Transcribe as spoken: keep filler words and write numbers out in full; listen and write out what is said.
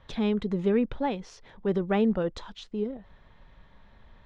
came to the very place where the rainbow touched the earth.